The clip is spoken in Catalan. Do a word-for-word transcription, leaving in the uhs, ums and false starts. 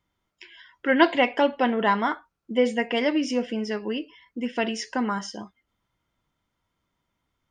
Però no crec que el panorama, des d'aquella visió fins avui, diferisca massa.